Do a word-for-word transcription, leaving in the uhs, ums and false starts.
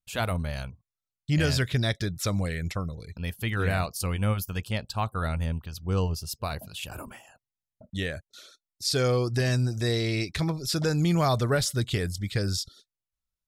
Shadow Man. He knows and, they're connected some way internally. And they figure yeah. it out, so he knows that they can't talk around him because Will is a spy for the Shadow Man. Yeah. So then they come up. So then meanwhile, the rest of the kids, because